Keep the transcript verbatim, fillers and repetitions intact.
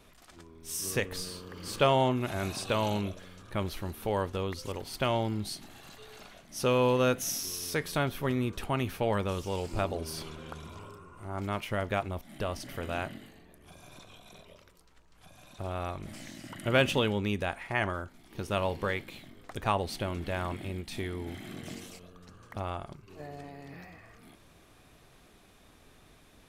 six stone, and stone comes from four of those little stones. So that's six times four, you need twenty-four of those little pebbles. I'm not sure I've got enough dust for that. Um, eventually we'll need that hammer, because that'll break the cobblestone down into... Um,